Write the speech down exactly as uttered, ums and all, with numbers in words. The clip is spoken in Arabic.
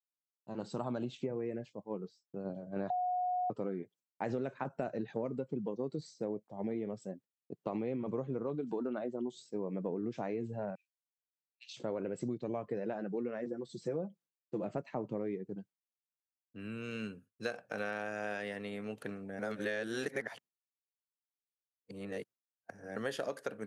انا الصراحه ماليش فيها وهي ناشفه خالص. آه، انا طريه. عايز اقول لك حتى الحوار ده في البطاطس والطعميه مثلا. الطعميه لما بروح للراجل بقول له انا عايزها نص سوا، ما بقولوش عايزها ناشفه ولا بسيبه يطلعها كده، لا انا بقول له انا عايزها نص سوا، تبقى فاتحه وطريه كده. إمم، لأ أنا يعني ممكن أنا ال اللي نجح يعني أنا ماشي أكتر من